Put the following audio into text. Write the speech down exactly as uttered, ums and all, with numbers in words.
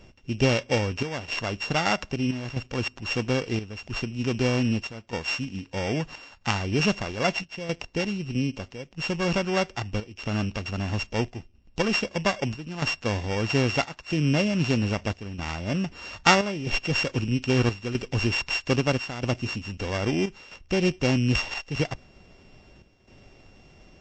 Jde o Joea Schweizera, který na Řezpoli způsobil i ve zkušební době něco jako C E O, a Josefa Jelačiče, který v ní také působil řadu let a byl i členem takzvaného spolku. Police oba obvinila z toho, že za akci nejenže nezaplatili nájem, ale ještě se odmítli rozdělit o zisk sto devadesát dva tisíc dolarů, tedy téměř čtyři a